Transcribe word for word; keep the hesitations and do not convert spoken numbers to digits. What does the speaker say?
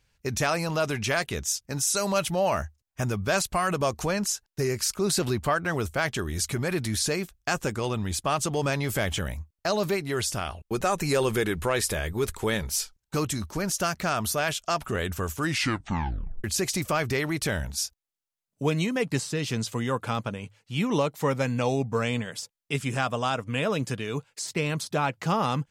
Italian leather jackets, and so much more. And the best part about Quince, they exclusively partner with factories committed to safe, ethical, and responsible manufacturing. Elevate your style without the elevated price tag with Quince. Go to quince.com slash upgrade for free shipping. sixty-five day returns. When you make decisions for your company, you look for the no-brainers. If you have a lot of mailing to do, Stamps dot com